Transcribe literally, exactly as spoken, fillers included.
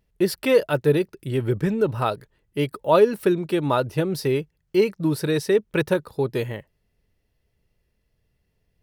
इसके अतिरिक्त ये विभिन्न भाग एक ऑयल फ़िल्म के माध्यम से एक दूसरे से पृथक होते हैं।